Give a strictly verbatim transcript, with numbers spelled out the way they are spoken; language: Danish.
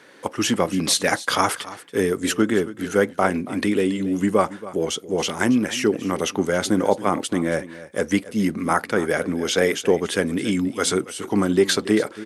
Og pludselig var vi en stærk kraft. Vi, skulle ikke, vi var ikke bare en, en del af E U, vi var vores, vores egen nation, når der skulle være sådan en opremsning af, af vigtige magter i verden, U S A, Storbritannien, E U, altså så kunne man lægge sig der